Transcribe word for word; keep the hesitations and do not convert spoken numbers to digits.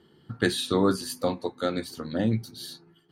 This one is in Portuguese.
Pessoas estão tocando instrumentos.